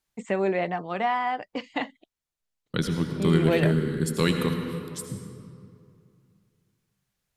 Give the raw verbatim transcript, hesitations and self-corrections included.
y se vuelve a enamorar. Es un poquito de Y bueno, virgen estoico.